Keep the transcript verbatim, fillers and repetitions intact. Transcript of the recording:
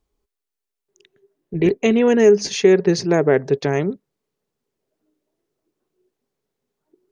Did anyone else share this lab at the time?